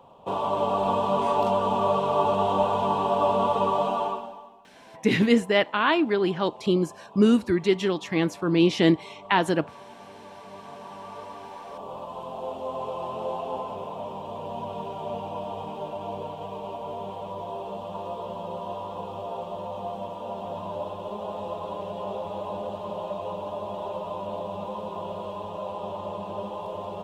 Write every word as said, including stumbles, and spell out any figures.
Is that I really help teams move through digital transformation as it applies.